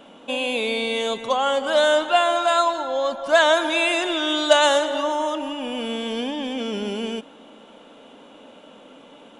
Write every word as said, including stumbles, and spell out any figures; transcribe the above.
قد بلغت من لدن